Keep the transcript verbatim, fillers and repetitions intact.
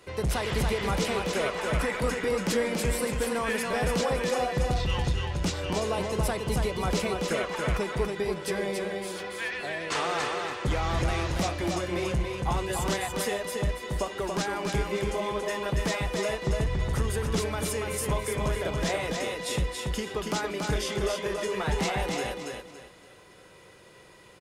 The type to get my cake up. Quick with big dreams, you sleeping on this better wake up. More like the type to get my cake up. Quick with big dreams. Uh, y'all ain't fucking with me on this rap tip. Fuck around, give you more than a fat lip. Cruising through my city, smoking with a bad bitch. Keep her by me cause she love to do my ad lib.